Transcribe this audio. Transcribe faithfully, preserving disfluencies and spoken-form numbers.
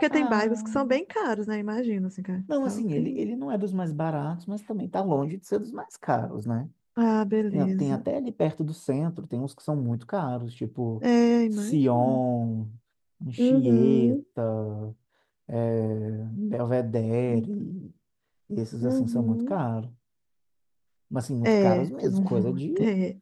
Porque tem bairros que Ah, são bem caros, né? Imagino, assim, cara. não, Então assim, ele, tem. ele não é dos mais baratos, mas também tá longe de ser dos mais caros, né? Ah, Tem, tem beleza. até ali perto do centro, tem uns que são muito caros, tipo É, imagino. Sion, Uhum, Anchieta, é, Belvedere, esses assim são muito uhum. caros. Mas assim, muito caros É, mesmo, coisa de é.